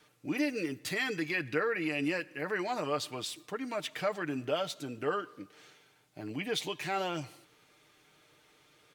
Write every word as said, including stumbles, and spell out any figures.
We didn't intend to get dirty, and yet every one of us was pretty much covered in dust and dirt, and, and we just looked kind of